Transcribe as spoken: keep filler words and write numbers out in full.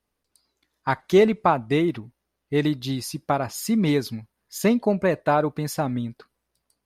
Aquele padeiro, ele disse para si mesmo, sem completar o pensamento.